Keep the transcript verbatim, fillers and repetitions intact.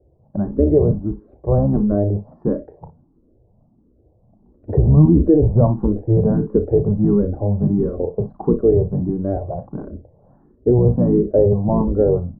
And I think it was the spring of ninety-six. Because movies didn't jump from theater to pay-per-view and home video as quickly as they do now back then. It was a, a longer